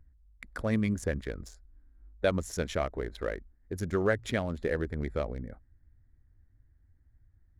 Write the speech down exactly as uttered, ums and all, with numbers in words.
claiming sentience. That must have sent shockwaves, right? It's a direct challenge to everything we thought we knew.